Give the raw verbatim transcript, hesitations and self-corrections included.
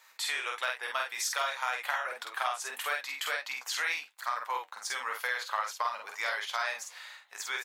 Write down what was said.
to look like they might be sky-high car rental costs in twenty twenty-three. Conor Pope, Consumer Affairs correspondent with the Irish Times, is with